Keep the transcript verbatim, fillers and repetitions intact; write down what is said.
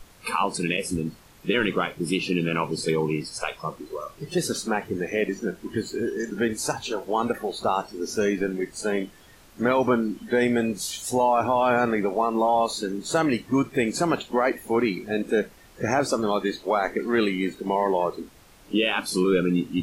Carlton and Essendon, they're in a great position, and then obviously all the interstate clubs as well. It's just a smack in the head, isn't it? Because it's been such a wonderful start to the season. We've seen Melbourne Demons fly high, only the one loss, and so many good things, so much great footy, and to, to have something like this whack, it really is demoralising. Yeah, absolutely. I mean, you, you